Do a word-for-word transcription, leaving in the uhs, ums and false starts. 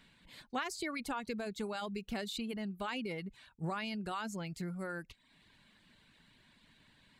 Last year, we talked about Joelle because she had invited Ryan Gosling to her